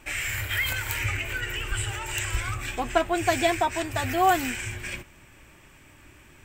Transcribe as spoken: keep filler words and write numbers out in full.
Huwag papunta dyan, papunta dun.